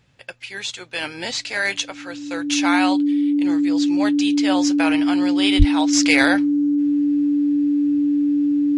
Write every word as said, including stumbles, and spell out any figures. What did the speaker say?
appears to have been a miscarriage of her third child and reveals more details about an unrelated health scare.